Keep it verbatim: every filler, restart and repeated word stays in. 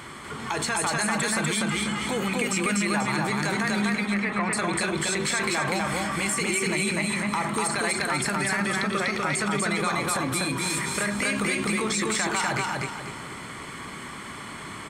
अच्छा साधन है जो सभी को उनके जीवन में लाभान्वित करता है। निम्न में कौन सा विकल्प शिक्षा के लाभों में से एक नहीं नहीं आपको इसका राइट आंसर देना है दोस्तों। तो राइट आंसर जो बनेगा ऑप्शन बी, प्रत्येक व्यक्ति को शिक्षा का अधिकार।